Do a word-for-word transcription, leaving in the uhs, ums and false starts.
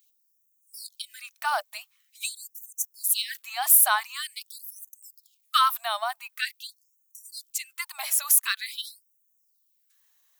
America ਅਤੇ Europe ਵਿੱਚ ਜ਼ਹਿਰ ਦੀਆਂ ਸਾਰੀਆਂ ਨਕਾਰਾਤਮਕ ਭਾਵਨਾਵਾਂ ਦੇ ਕਰਕੇ ਚਿੰਤਿਤ ਮਹਿਸੂਸ ਕਰ ਰਹੀ ਹਾਂ।